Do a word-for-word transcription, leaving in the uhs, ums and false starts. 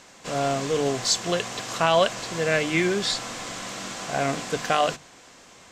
uh, little split collet that I use. I don't, the collet